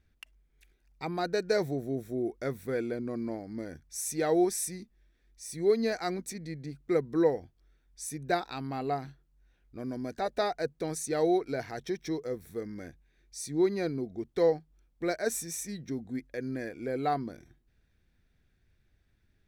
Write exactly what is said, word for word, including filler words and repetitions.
Amadede vovovo eve le nɔnɔme siawo si, siwo nye aŋutiɖiɖi kple blɔ si da ama la. Nɔnɔmetata etɔ̃ siawo le hatsotso eve me siwo nye nogotɔ kple esi si dzogoe ene le la me.